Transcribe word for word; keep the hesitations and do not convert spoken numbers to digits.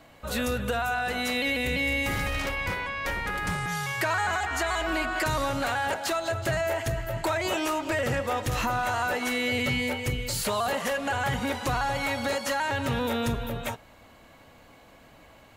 जुदाई का जानी कवना चलते कोइलू बेवफाई सह नहीं पाई बेजानू।